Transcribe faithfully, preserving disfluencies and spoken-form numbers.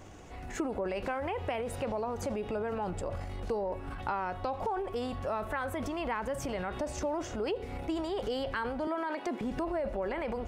শুরু করলো। এই কারণে প্যারিসকে বলা হচ্ছে বিপ্লবের মঞ্চ। তো তখন এই ফ্রান্সের যিনি রাজা ছিলেন অর্থাৎ ষোড়শ লুই, তিনি এই আন্দোলন অনেকটা ভীত হয়ে পড়লেন এবং